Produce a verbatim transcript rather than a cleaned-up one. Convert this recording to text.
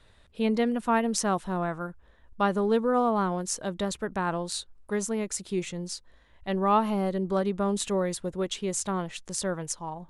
He indemnified himself, however, by the liberal allowance of desperate battles, grisly executions, and raw head and bloody bone stories with which he astonished the servants' hall.